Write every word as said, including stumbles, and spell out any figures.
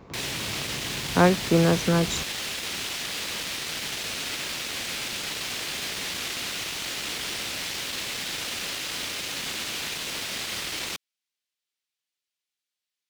альфина значит